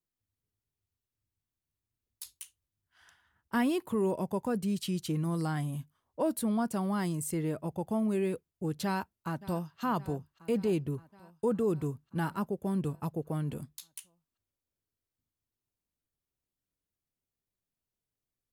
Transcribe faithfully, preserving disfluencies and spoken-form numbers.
Anyị kụrụ ọkụkọ dị iche iche n'ụlọ anyị. Otu nwata nwaanyị sịrị ọkụkọ nwere ụcha atọ, ha bụ edo edo, odo odo na akwụkwọ ndụ akwụkwọ ndụ.